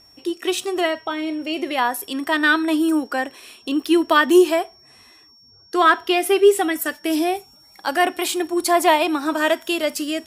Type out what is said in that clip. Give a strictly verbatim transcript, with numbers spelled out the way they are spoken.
कि कृष्णद्वैपायन वेद व्यास इनका नाम नहीं होकर इनकी उपाधि है। तो आप कैसे भी समझ सकते हैं, अगर प्रश्न पूछा जाए महाभारत के रचयिता